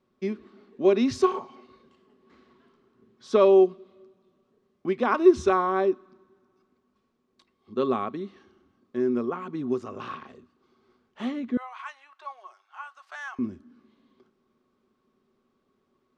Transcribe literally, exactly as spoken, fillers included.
what he saw. So we got inside the lobby, and the lobby was alive. Hey, girl, how you doing? How's the family?